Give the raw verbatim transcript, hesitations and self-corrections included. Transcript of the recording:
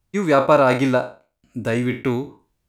ಇವು ವ್ಯಾಪಾರ ಆಗಿಲ್ಲ. ದಯವಿಟ್ಟು